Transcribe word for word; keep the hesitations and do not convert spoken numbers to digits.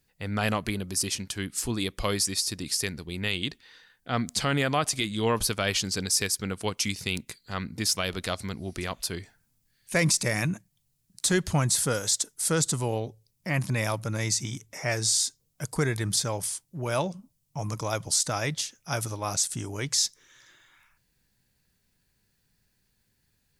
and may not be in a position to fully oppose this to the extent that we need. Um, Tony, I'd like to get your observations and assessment of what you think um, this Labor government will be up to. Thanks, Dan. Two points first. First of all, Anthony Albanese has acquitted himself well on the global stage over the last few weeks.